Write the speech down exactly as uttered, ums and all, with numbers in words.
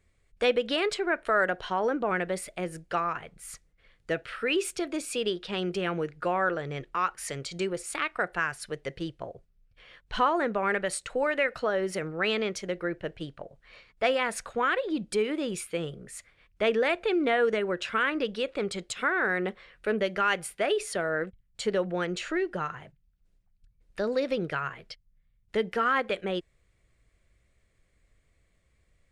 They began to refer to Paul and Barnabas as gods. The priest of the city came down with garland and oxen to do a sacrifice with the people. Paul and Barnabas tore their clothes and ran into the group of people. They asked, "Why do you do these things?" They let them know they were trying to get them to turn from the gods they served to the one true God, the living God, the God that made